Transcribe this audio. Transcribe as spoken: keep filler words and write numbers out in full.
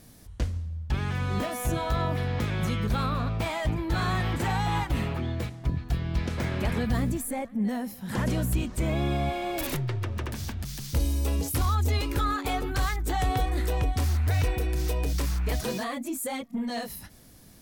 Le son du Grand Edmonton. quatre-vingt-dix-sept neuf Radio Cité. Le son du Grand Edmonton. quatre-vingt-dix-sept neuf